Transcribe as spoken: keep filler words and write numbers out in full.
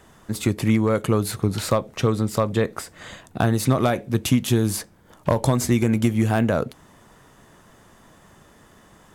your three workloads because of sub- chosen subjects, and it's not like the teachers are constantly going to give you handouts.